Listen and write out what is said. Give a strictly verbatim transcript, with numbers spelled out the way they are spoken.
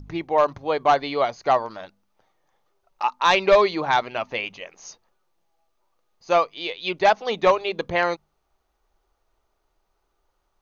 people are employed by the U S government. I, I know you have enough agents. So, you, you definitely don't need the parent...